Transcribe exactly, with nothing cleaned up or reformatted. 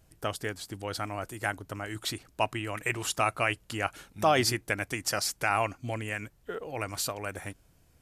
Taas tietysti voi sanoa, että ikään kuin tämä yksi papillon edustaa kaikkia, mm-hmm. tai sitten, että itse asiassa tämä on monien olemassa olleiden